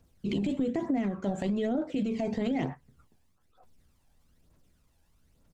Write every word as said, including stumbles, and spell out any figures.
Những cái quy tắc nào cần phải nhớ khi đi khai thuế ạ? À?